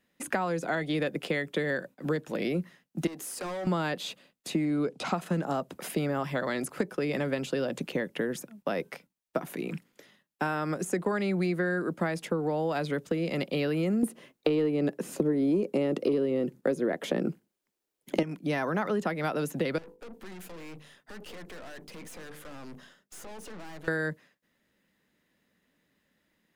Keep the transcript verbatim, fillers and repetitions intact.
Scholars argue that the character Ripley did so much to toughen up female heroines quickly and eventually led to characters like Buffy. Um, Sigourney Weaver reprised her role as Ripley in Aliens, Alien three, and Alien Resurrection. And yeah, we're not really talking about those today, but, but briefly, her character arc takes her from sole survivor